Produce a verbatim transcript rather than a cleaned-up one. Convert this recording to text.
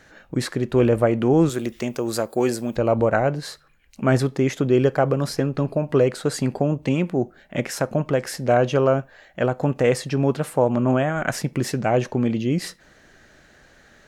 O escritor ele é vaidoso, ele tenta usar coisas muito elaboradas, mas o texto dele acaba não sendo tão complexo assim. Com o tempo é que essa complexidade ela, ela acontece de uma outra forma, não é a simplicidade como ele diz,